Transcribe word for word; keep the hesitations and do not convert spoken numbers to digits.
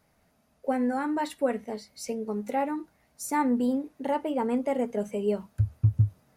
Cuando ambas fuerzas se encontraron, Sam Bean rápidamente retrocedió.